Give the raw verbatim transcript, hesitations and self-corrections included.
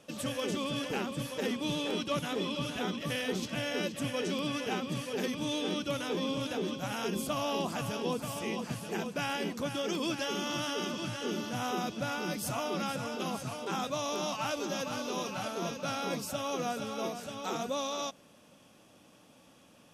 تو وجودم ای بود و نبودم، عشق تو وجودم ای بود و نبودم، هر ساحت قدسی لبیک و درودم، لبیک سار الله ابا عبدالله، لبیک سار الله ابا